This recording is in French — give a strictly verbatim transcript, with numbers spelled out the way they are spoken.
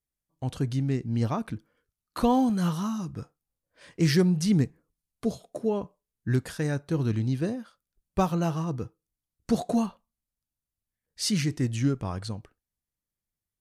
entre guillemets, miracle, qu'en arabe. Et je me dis, mais pourquoi le créateur de l'univers parle arabe? Pourquoi? Si j'étais Dieu, par exemple,